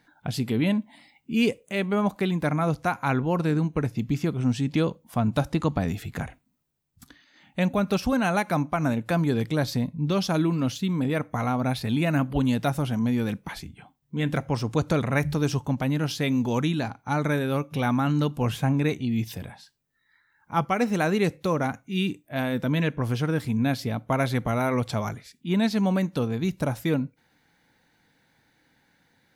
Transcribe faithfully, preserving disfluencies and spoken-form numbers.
Así que bien. Y eh, vemos que el internado está al borde de un precipicio, que es un sitio fantástico para edificar. En cuanto suena la campana del cambio de clase, dos alumnos sin mediar palabras se lían a puñetazos en medio del pasillo. Mientras, por supuesto, el resto de sus compañeros se engorila alrededor clamando por sangre y vísceras. Aparece la directora y eh, también el profesor de gimnasia para separar a los chavales. Y en ese momento de distracción,